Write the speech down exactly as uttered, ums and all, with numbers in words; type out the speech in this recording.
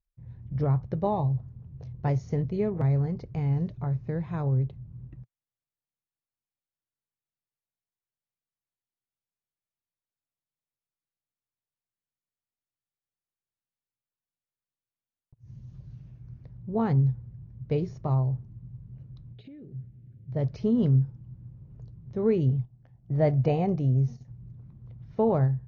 Drop the Ball by Cynthia Rylant and Arthur Howard. one. Baseball. two. The Team. three. The Dandies. four.